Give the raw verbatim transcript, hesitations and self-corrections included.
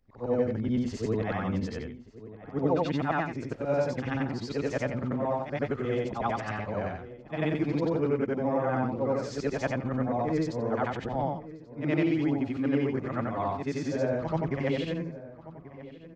Willkommen hierzu in meinem Insel. Willkommen happy is the first time to still get more recreate our tower. And if you look a little bit more around, we'll still get more office or rapture home. Maybe we will be familiar with criminal office. This is a complication.